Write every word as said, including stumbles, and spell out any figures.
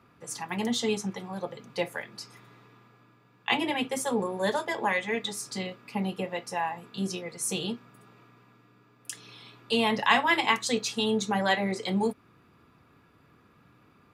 This time I'm going to show you something a little bit different. I'm going to make this a little bit larger just to kind of give it uh, easier to see. And I want to actually change my letters and move